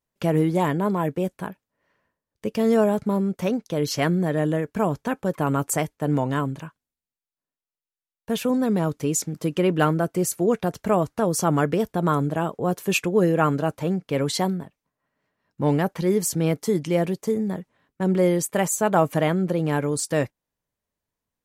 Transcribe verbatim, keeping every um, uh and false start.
hur hjärnan arbetar. Det kan göra att man tänker, känner eller pratar på ett annat sätt än många andra. Personer med autism tycker ibland att det är svårt att prata och samarbeta med andra och att förstå hur andra tänker och känner. Många trivs med tydliga rutiner men blir stressade av förändringar och stök.